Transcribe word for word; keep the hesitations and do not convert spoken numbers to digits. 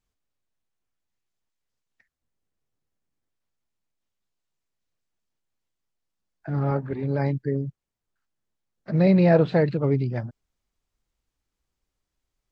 Green line पे? नहीं नहीं यार, उस साइड तो कभी नहीं गया मैं।